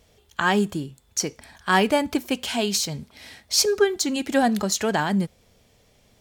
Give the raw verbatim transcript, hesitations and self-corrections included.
아이디, 즉 identification, 신분증이 필요한 것으로 나왔는데